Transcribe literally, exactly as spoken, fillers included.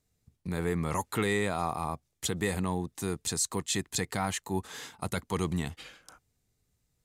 nevím, rokli a, a přeběhnout, přeskočit překážku a tak podobně.